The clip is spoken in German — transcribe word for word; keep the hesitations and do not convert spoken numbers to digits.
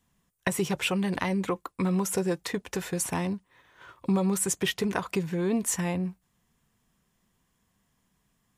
Also ich habe schon den Eindruck, man muss da der Typ dafür sein und man muss es bestimmt auch gewöhnt sein.